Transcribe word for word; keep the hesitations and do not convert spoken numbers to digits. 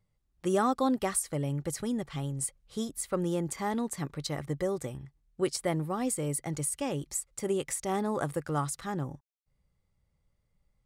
The argon gas filling between the panes heats from the internal temperature of the building, which then rises and escapes to the external of the glass panel.